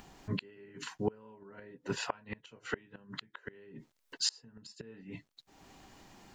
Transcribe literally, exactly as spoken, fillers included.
gave Will Wright the financial freedom to create SimCity.